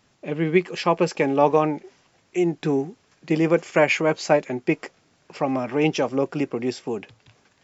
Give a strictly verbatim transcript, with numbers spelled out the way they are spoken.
Every week, shoppers can log on into Delivered Fresh website and pick from A range of locally produced food